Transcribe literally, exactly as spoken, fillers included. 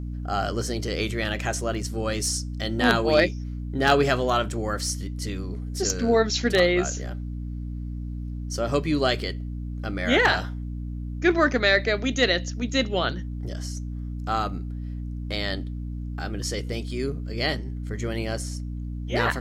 uh, listening to Adriana Castelletti's voice, and now oh we now we have a lot of dwarves to, to just to dwarves for days. About, yeah. So I hope you like it, America. Yeah. Good work, America. We did it. We did one. Yes. Um, and I'm going to say thank you again for joining us. Yeah. Now for